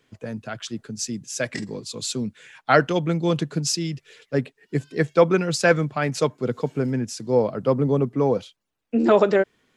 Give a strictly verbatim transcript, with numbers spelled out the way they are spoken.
then to actually concede the second goal so soon. Are Dublin going to concede? Like, if, if Dublin are seven points up with a couple of minutes to go, are Dublin going to blow it? No, they're